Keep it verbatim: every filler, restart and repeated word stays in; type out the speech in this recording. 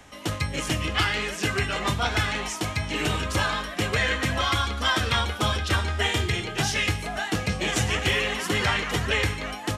It's in the eyes, the rhythm of our lives. You talk the way we walk, all love for jumping in the street. It's the games we like to play.